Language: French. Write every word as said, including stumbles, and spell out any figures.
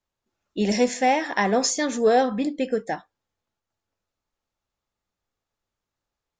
Il réfère à l'ancien joueur Bill Pecota.